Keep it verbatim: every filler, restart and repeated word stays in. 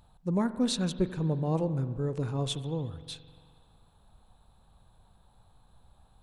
The Marquess has become a model member of the House of Lords.